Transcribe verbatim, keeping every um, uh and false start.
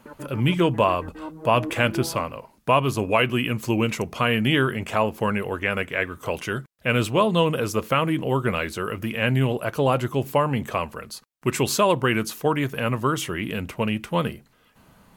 Amigo Bob, Bob Cantusano. Bob is a widely influential pioneer in California organic agriculture and is well known as the founding organizer of the annual Ecological Farming Conference, which will celebrate its fortieth anniversary in twenty twenty.